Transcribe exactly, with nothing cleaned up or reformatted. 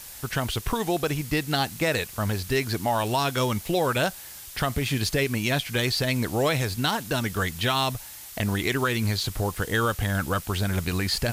for Trump's approval, but he did not get it. From his digs at Mar-a-Lago in Florida, Trump issued a statement yesterday saying that Roy has not done a great job and reiterating his support for heir apparent Representative Elise Stefanik.